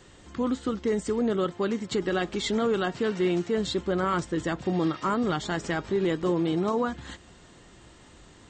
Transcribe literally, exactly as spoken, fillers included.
Pulsul tensiunilor politice de la Chișinău e la fel de intens și până astăzi. Acum un an, la șase aprilie două mii nouă,